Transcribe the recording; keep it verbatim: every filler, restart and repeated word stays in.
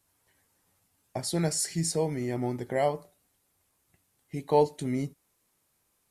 As soon as he saw me among the crowd, he called to me.